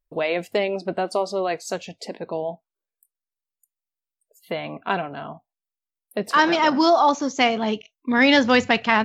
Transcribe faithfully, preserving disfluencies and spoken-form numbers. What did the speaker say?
way of things, but that's also like such a typical thing. I don't know. It's I mean, I will also say, like, Marina's voiced by